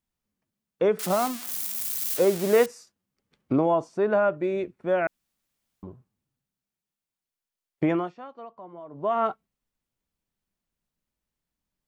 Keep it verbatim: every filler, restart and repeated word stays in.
افهم، اجلس، نوصلها بفعل. في نشاط رقم أربعة